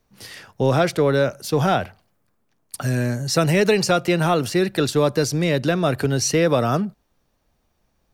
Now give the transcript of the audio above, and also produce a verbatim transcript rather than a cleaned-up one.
Och här står det så här. Eh, Sanhedrin satt i en halvcirkel så att dess medlemmar kunde se varann.